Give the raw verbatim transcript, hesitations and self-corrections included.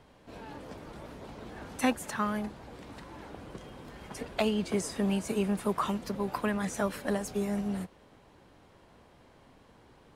It takes time. It took ages for me to even feel comfortable calling myself a lesbian.